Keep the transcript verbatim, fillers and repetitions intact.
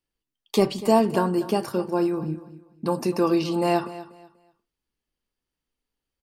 Capitale d'un des quatre royaumes, dont est originaire